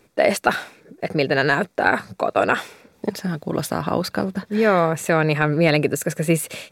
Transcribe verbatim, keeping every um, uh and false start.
vaatteista, että miltä ne näyttää kotona. Sehän kuulostaa hauskalta. Joo, se on ihan mielenkiintoista, koska siis